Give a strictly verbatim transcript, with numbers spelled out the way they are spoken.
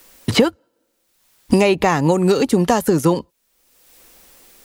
chức. Ngay cả ngôn ngữ chúng ta sử dụng